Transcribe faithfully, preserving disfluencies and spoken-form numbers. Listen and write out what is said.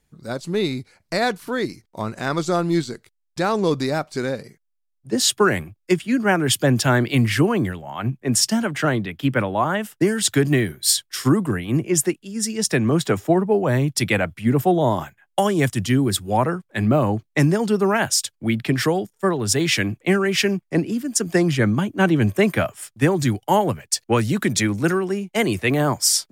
that's me, ad-free on Amazon Music. Download the app today. This spring, if you'd rather spend time enjoying your lawn instead of trying to keep it alive, there's good news. TruGreen is the easiest and most affordable way to get a beautiful lawn. All you have to do is water and mow, and they'll do the rest. Weed control, fertilization, aeration, and even some things you might not even think of. They'll do all of it, while you can do literally anything else.